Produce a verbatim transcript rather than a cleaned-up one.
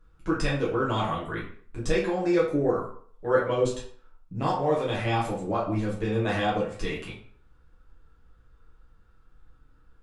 Pretend that we're not hungry, to take only a quarter, or at most, not more than a half of what we have been in the habit of taking.